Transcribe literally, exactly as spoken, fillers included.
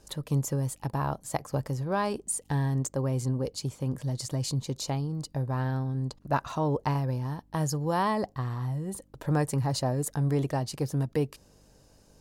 talking to us about sex workers' rights and the ways in which he thinks legislation should change around that whole area, as well as promoting her shows. I'm really glad she gives them a big